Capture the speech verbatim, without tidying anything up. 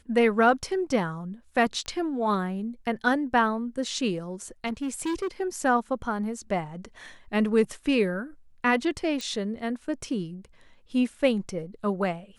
They rubbed him down, fetched him wine, and unbound the shields, and he seated himself upon his bed, and with fear, agitation, and fatigue, he fainted away.